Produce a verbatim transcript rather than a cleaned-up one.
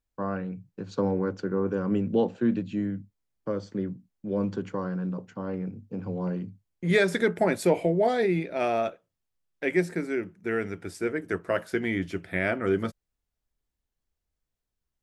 trying if someone were to go there? I mean, what food did you personally want to try and end up trying in, in Hawaii? Yeah, it's a good point. So Hawaii, uh, I guess because they're they're in the Pacific, their proximity to Japan, or they must